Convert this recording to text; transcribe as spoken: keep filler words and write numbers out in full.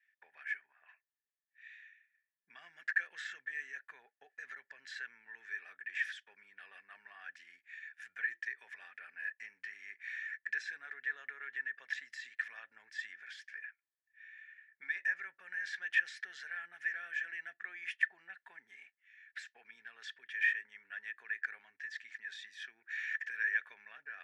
považoval. Má matka o sobě jako o Evropance mluvila, když vzpomínala na mládí v Brity ovládané Indii, kde se narodila do rodiny patřící k vládnoucí vrstvě. My, Evropané, jsme často z rána vyráželi na projížďku na koni, vzpomínala s potěšením na několik romantických měsíců, které jako mladá